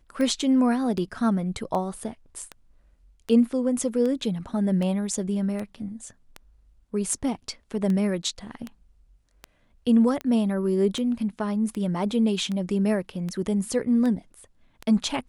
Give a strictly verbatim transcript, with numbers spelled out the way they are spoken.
Christian morality common to all sects. Influence of religion upon the manners of the Americans. Respect for the marriage tie. In what manner religion confines the imagination of the Americans within certain limits, and checks